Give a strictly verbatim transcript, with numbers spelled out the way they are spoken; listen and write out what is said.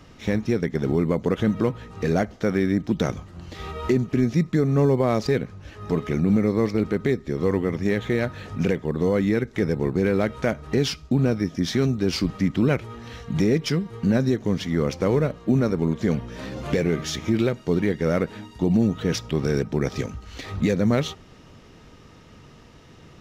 exigencia de que devuelva, por ejemplo, el acta de diputado. En principio no lo va a hacer, porque el número dos del P P, Teodoro García Egea, recordó ayer que devolver el acta es una decisión de su titular. De hecho, nadie consiguió hasta ahora una devolución, pero exigirla podría quedar como un gesto de depuración. Y además,